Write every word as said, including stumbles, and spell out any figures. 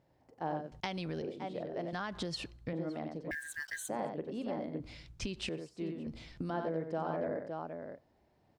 of any relationship, and not just in romantic ways, said, but even in teacher, student, mother, daughter, daughter.